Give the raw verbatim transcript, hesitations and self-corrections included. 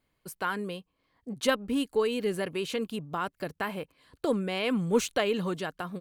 ہندوستان میں جب بھی کوئی ریزرویشن کی بات کرتا ہے تو میں مشتعل ہو جاتا ہوں۔